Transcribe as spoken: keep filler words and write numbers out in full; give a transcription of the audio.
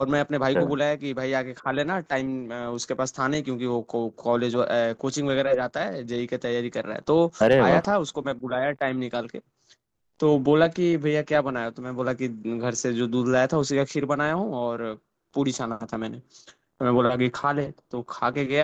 और मैं अपने भाई को बुलाया कि भाई आके खा लेना, टाइम उसके पास था नहीं क्योंकि वो कॉलेज कोचिंग वगैरह जाता है, जेई की तैयारी कर रहा है। तो आया था, उसको मैं बुलाया टाइम निकाल के। तो बोला कि भैया क्या बनाया, तो मैं बोला कि घर से जो दूध लाया था उसी का खीर बनाया हूँ और पूरी छाना था मैंने। तो मैं बोला कि खा ले, तो खा के गया